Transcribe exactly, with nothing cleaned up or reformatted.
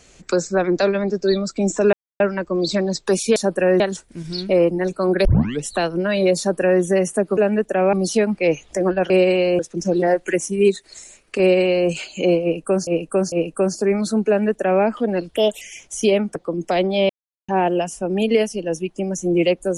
pues lamentablemente tuvimos que instalar una comisión especial a través uh-huh. eh, en el Congreso del Estado, ¿no? Y es a través de esta plan de trabajo, misión que tengo la responsabilidad de presidir, que eh, con, eh, con, eh, construimos un plan de trabajo en el que siempre acompañe a las familias y las víctimas indirectas